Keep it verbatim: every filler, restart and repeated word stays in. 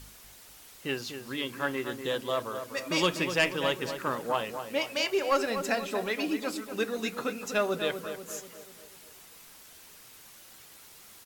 his reincarnated dead lover, who looks exactly like his current wife. Maybe it wasn't intentional. Maybe he just literally couldn't tell the difference.